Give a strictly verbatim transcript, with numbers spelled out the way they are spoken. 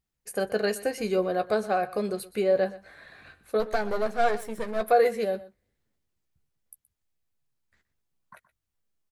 extraterrestres y yo me la pasaba con dos piedras frotándolas a ver si se me aparecían.